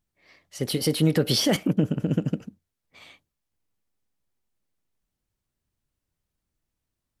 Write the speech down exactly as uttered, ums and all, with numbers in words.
C'est u- c'est une utopie.